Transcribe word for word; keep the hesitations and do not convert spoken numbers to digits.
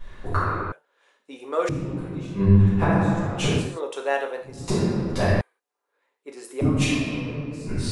The emotional condition has a structure similar to that of an hysterical attack. It is the outcome